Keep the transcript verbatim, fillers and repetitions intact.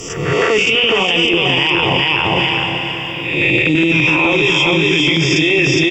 But you know what I'm doing now. And then how did you exist?